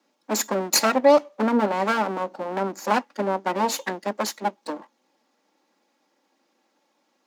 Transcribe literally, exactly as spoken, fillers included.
Es conserva una moneda amb el cognom Flat que no apareix en cap escriptor.